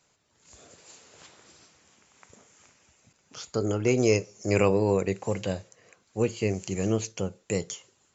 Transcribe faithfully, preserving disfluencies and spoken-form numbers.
установление мирового рекорда восемь девяносто пять